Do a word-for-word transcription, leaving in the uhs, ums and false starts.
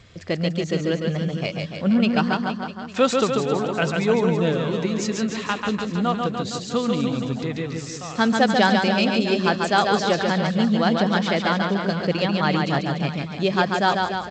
करने की जरूरत नहीं है। उन्होंने कहा, First of all, as we all know, the incident happened not at the stoning of the dead. हम सब जानते हैं कि ये हादसा उस जगह नहीं हुआ जहां शैतान को कंकरियां मारी जाती हैं। ये हादसा